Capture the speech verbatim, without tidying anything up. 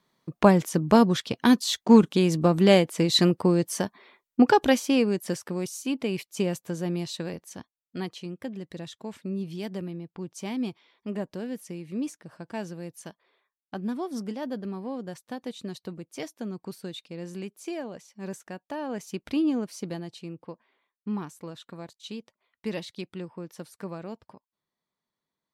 Пальцы бабушки от шкурки избавляются и шинкуются. Мука просеивается сквозь сито и в тесто замешивается. Начинка для пирожков неведомыми путями готовится и в мисках оказывается. Одного взгляда домового достаточно, чтобы тесто на кусочки разлетелось, раскаталось и приняло в себя начинку. Масло шкварчит, пирожки плюхаются в сковородку.